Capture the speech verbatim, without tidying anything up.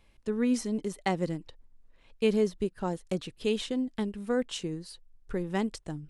The reason is evident. It is because education and virtues prevent them.